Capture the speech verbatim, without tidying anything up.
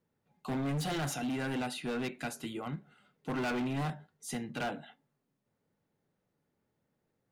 Comienza en la salida de la ciudad de Castellón por la avenida Central.